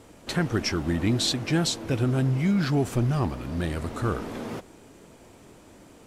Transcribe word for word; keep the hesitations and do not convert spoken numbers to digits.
Temperature readings suggest that an unusual phenomenon may have occurred.